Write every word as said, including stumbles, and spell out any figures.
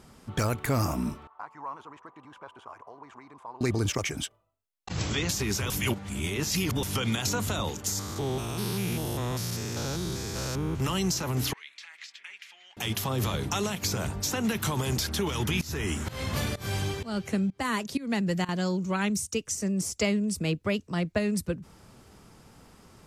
dot com. Acuron is a restricted use pesticide. Always read and follow label instructions. This is Here's here with Vanessa Feltz. nine seven three text eight four eight five zero. Alexa, send a comment to L B C. Welcome back. You remember that old rhyme, sticks and stones may break my bones, but